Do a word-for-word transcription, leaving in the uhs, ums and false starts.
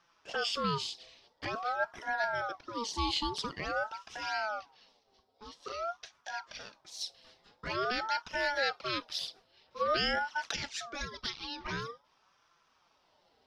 Christmas. I never played on the PlayStation, so I don't play. We found Apex. I remember playing Apex. You know, the catch me in the hero.